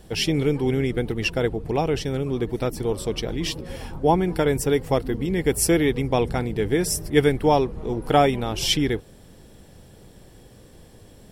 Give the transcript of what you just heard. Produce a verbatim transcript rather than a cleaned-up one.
Și în rândul Uniunii pentru Mișcare Populară și în rândul deputaților socialiști, oameni care înțeleg foarte bine că țările din Balcanii de Vest, eventual Ucraina și